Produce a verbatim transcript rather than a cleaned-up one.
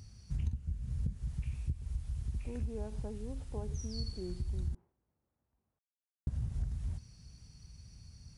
Студия Союз, плохие песни.